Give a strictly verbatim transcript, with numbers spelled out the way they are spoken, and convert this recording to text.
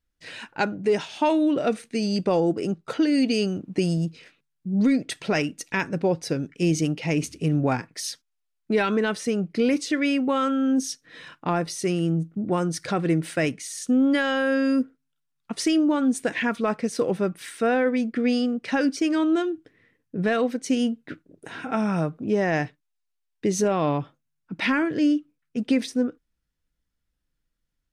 Um, the whole of the bulb, including the root plate at the bottom, is encased in wax. Yeah, I mean, I've seen glittery ones. I've seen ones covered in fake snow. I've seen ones that have like a sort of a furry green coating on them. Velvety. Oh, yeah. Bizarre. Apparently, it gives them